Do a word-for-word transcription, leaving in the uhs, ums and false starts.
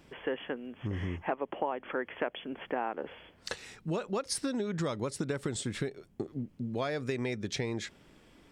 physicians mm-hmm. have applied for exception status. What What's the new drug? What's the difference between, why have they made the change?